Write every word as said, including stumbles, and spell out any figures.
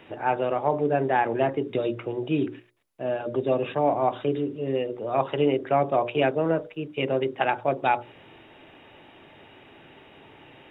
هزارها بودن در ولایت دایکندی. گزارش ها آخر آخرین اطلاعات آکی از آن است که تعداد تلفات به